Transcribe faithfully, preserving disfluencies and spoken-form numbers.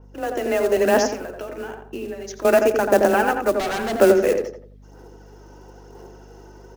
L'Ateneu de Gràcia la Torna i la discogràfica catalana Propaganda pel Fet.